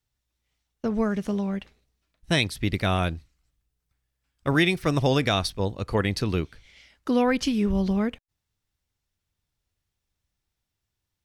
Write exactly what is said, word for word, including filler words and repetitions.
The word of the Lord. Thanks be to God. A reading from the Holy Gospel according to Luke. Glory to you, O Lord.